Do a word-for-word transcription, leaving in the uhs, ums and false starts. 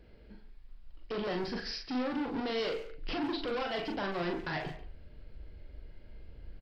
et eller andet, så stiger du med kæmpe store, rigtig bange øjne. Ej.